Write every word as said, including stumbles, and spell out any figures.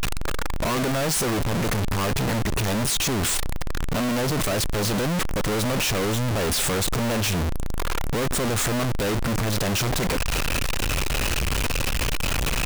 organized the Republican Party and became its chief, nominated vice president but was not chosen by its first convention, worked for the Fremont Dayton presidential ticket.